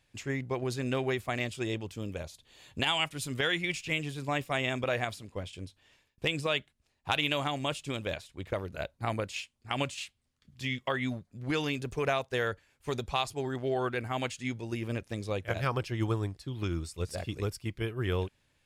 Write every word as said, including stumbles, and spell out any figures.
intrigued, but was in no way financially able to invest. Now, after some very huge changes in life, I am, but I have some questions. Things like, how do you know how much to invest? We covered that. How much How much do you, are you willing to put out there for the possible reward, and how much do you believe in it? Things like that. And how much are you willing to lose? Let's exactly. keep let's keep it real.